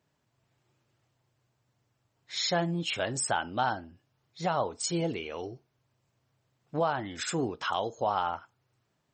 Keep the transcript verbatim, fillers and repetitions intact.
山泉散漫绕街流，万树桃花